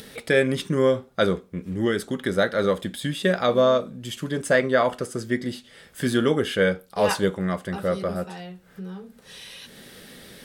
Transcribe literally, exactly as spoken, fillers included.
nicht nur, also nur ist gut gesagt, also auf die Psyche, aber die Studien zeigen ja auch, dass das wirklich physiologische Auswirkungen ja, auf den auf Körper hat. Fall, ne?